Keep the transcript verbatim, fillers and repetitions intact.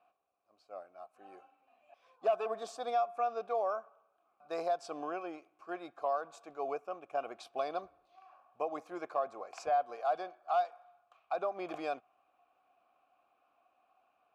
I'm sorry, not for you. Yeah, they were just sitting out in front of the door. They had some really pretty cards to go with them to kind of explain them, but we threw the cards away. Sadly, I didn't. I, I don't mean to be un.